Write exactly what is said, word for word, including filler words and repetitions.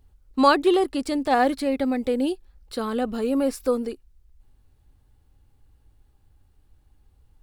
Modular kitchen తయారు చేయటం అంటేనే చాలా భయమేస్తోంది.